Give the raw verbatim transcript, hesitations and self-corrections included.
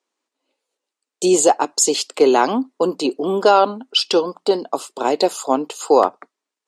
Diese Absicht gelang und die Ungarn stürmten auf breiter Front vor.